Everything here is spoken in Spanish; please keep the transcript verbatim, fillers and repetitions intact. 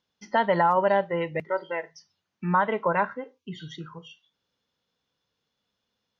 Lista de la obra de Bertolt Brecht, Madre Coraje y sus hijos.